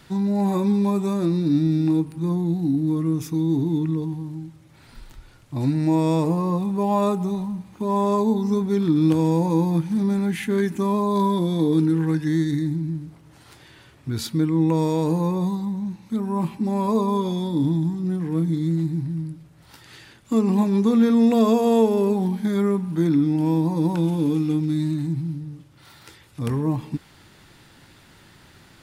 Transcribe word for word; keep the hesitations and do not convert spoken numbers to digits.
محمدا عبده ورسوله أما بعد فأعوذ بالله من الشيطان الرجيم بسم الله الرحمن الرحيم الحمد لله رب العالمين الرحمن